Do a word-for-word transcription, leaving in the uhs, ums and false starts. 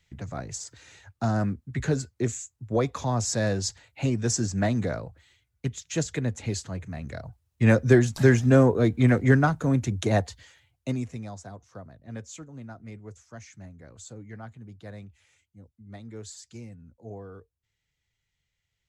device. Um, because if White Claw says, hey, this is mango, it's just going to taste like mango. You know, there's there's no, like, you know, you're not going to get anything else out from it. And it's certainly not made with fresh mango. So you're not going to be getting, you know, mango skin or